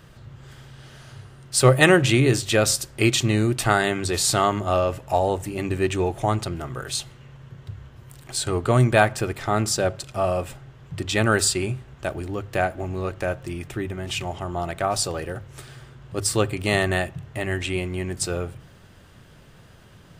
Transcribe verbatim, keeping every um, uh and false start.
So our energy is just h nu times a sum of all of the individual quantum numbers. So going back to the concept of degeneracy that we looked at when we looked at the three-dimensional harmonic oscillator, let's look again at energy in units of